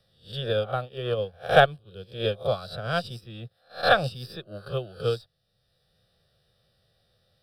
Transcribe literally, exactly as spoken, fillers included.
记得帮月佑占卜的这个卦象，它其实象棋是五颗五颗。